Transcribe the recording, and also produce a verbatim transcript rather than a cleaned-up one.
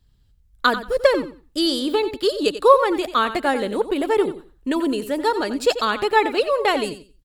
అద్భుతం! ఈ ఈవెంట్కి ఎక్కువ మంది ఆటగాళ్లను పిలవరు. నువ్వు నిజంగా మంచి ఆటగాడివై ఉండాలి.